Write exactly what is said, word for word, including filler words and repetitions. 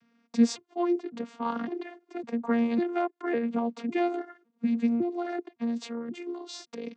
disappointed to find that the grain evaporated altogether, leaving the lead in its original state.